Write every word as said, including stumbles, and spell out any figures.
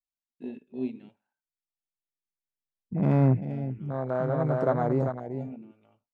Eh, uy, no. Mm, no, la verdad no me tramaría. No, no, no.